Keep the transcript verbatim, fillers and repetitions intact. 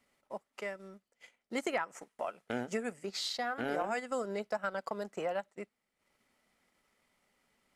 och um, lite grann fotboll. Mm. Eurovision, mm. jag har ju vunnit och han har kommenterat i